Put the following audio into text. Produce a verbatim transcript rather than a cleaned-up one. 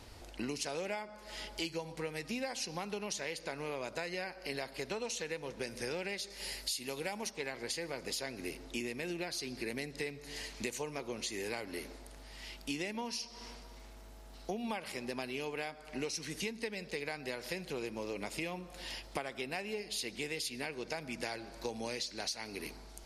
luchadora y comprometida, sumándonos a esta nueva batalla en la que todos seremos vencedores si logramos que las reservas de sangre y de médula se incrementen de forma considerable y demos un margen de maniobra lo suficientemente grande al centro de hemodonación para que nadie se quede sin algo tan vital como es la sangre.